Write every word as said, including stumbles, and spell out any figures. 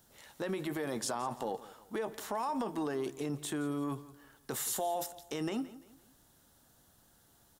Let me give you an example. We are probably into the fourth inning